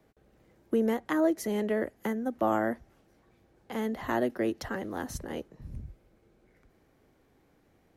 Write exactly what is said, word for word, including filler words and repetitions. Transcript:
We met Alexander and the bar and had a great time last night.